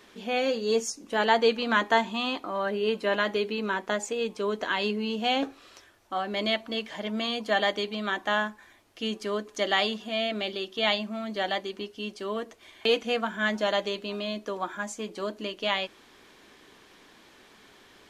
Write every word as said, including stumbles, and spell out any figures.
है ये ज्वाला देवी माता हैं और ये ज्वाला देवी माता से जोत आई हुई है और मैंने अपने घर में ज्वाला देवी माता की जोत जलाई है। मैं लेके आई हूँ ज्वाला देवी की जोत। गए थे वहाँ ज्वाला देवी में तो वहाँ से जोत लेके आए।